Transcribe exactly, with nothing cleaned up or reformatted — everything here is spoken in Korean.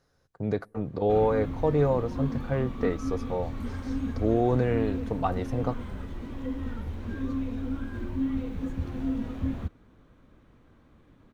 근데 그럼 너의 커리어를 선택할 때 있어서 돈을 좀 많이 생각,